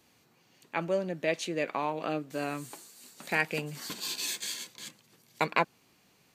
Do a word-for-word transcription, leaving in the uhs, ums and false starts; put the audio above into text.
I'm willing to bet you that all of the packing, I'm, I'm